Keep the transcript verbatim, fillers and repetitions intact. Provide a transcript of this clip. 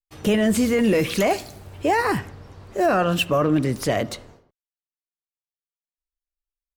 Kennen Sie den Löchle? Ja, ja, dann sparen wir die Zeit.